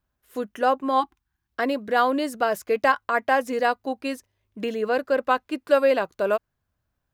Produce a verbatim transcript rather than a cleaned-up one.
फुटलो मॉप आनी brownies basket आटा झीरा कुकीज डिलिव्हर करपाक कितलो वेळ लागतलो ?